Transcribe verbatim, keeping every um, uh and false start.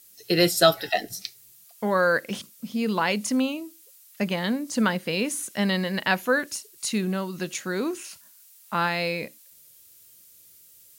It is self-defense. Or he lied to me, again, to my face. And in an effort to know the truth, I